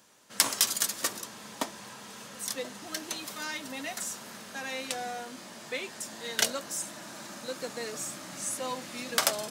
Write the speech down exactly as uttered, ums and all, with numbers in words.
It's been twenty-five minutes that I uh, baked, and it looks, look at this, so beautiful.